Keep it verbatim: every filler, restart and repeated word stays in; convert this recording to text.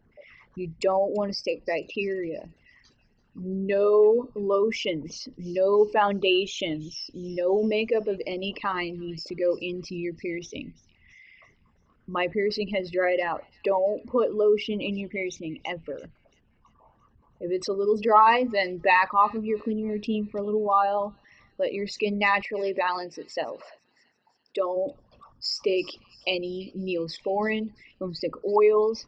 You don't want to stick bacteria. No lotions, no foundations, no makeup of any kind needs to go into your piercing. My piercing has dried out. Don't put lotion in your piercing, ever. If it's a little dry, then back off of your cleaning routine for a little while. Let your skin naturally balance itself. Don't stick any neosporin. Don't stick oils.